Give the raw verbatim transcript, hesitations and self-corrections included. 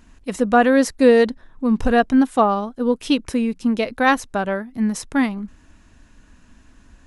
If the butter is good when put up in the fall, it will keep till you can get grass butter in the spring.